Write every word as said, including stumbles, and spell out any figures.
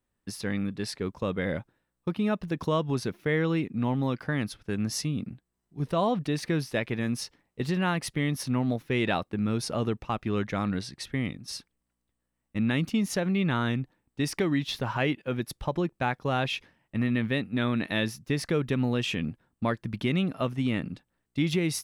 during the disco club era. Hooking up at the club was a fairly normal occurrence within the scene. With all of disco's decadence, it did not experience the normal fade-out that most other popular genres experience. In nineteen seventy-nine, disco reached the height of its public backlash, and an event known as Disco Demolition marked the beginning of the end. D Js